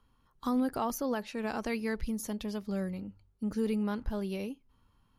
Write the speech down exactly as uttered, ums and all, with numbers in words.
Alnwick also lectured at other European centres of learning, including Montpellier.